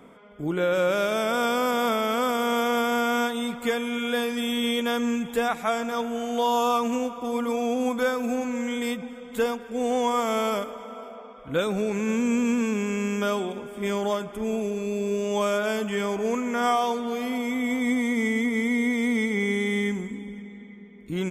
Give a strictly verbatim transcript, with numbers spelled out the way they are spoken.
أولئك الذين امتحن الله قلوبهم للتقوى لهم مغفرة وأجر عظيم.